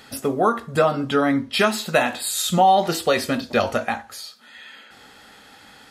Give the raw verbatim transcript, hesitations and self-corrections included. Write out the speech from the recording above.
It's the work done during just that small displacement delta x.